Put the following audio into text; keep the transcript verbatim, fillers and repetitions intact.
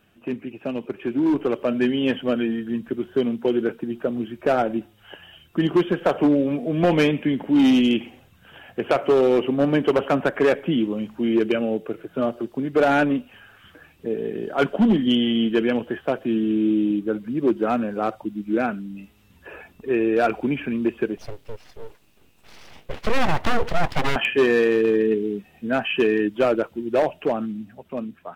I tempi che ci hanno preceduto, la pandemia, insomma l'interruzione un po' delle attività musicali. Quindi questo è stato un, un momento in cui è stato un momento abbastanza creativo, in cui abbiamo perfezionato alcuni brani, eh, alcuni li, li abbiamo testati dal vivo già nell'arco di due anni, e alcuni sono invece recentissimi. Il nasce, nasce già da, da otto anni, otto anni fa.